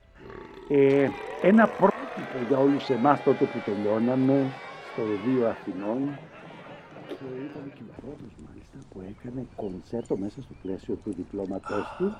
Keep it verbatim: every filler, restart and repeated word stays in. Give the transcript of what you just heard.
Ε, ένα πρότυπο για όλους εμάς τότε που τελειώναμε στο Οδείο Αθηνών, και ήταν και ο πρώτος μάλιστα που έκανε κονσέρτο μέσα στο πλαίσιο του διπλώματός του